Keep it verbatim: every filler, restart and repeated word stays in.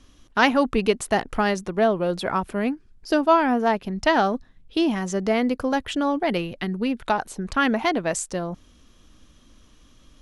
I hope he gets that prize the railroads are offering. So far as I can tell, he has a dandy collection already, and we've got some time ahead of us still.